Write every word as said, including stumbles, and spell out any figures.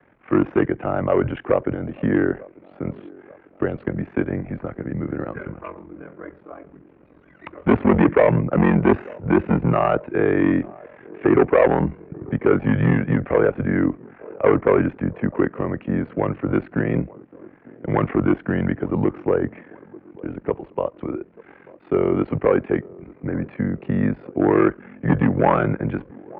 for the sake of time, I would just crop it into here, since Brant's going to be sitting. He's not going to be moving around too much. This would be a problem. I mean, this this is not a fatal problem, because you you you'd probably have to do. I would probably just do two quick chroma keys, one for this green and one for this green, because it looks like there's a couple spots with it. So this would probably take maybe two keys, or you could do one and just